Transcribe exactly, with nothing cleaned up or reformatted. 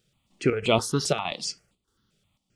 to adjust the size.